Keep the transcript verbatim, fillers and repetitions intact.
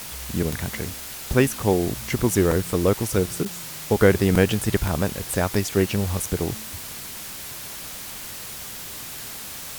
Yuin Country. Please call triple zero for local services or go to the emergency department at Southeast Regional Hospital